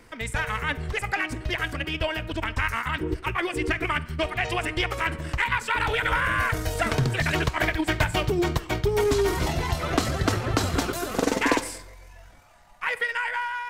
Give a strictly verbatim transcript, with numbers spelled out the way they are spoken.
Miss Ann, this is Galant, the hand for the D, don't let go to Ann. Alba Rosie Gentleman, don't forget to was in Game of Hand. Hey, I'm sure that we are the one. So, select a little American music that's so cool. Yes! Are you feeling irate?